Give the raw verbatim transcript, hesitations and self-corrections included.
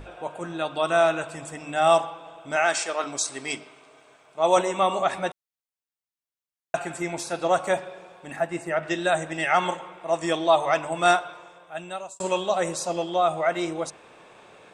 وكل ضلالة في النار. معاشر المسلمين، روى الإمام أحمد لكن في مستدركه من حديث عبد الله بن عمرو رضي الله عنهما أن رسول الله صلى الله عليه وسلم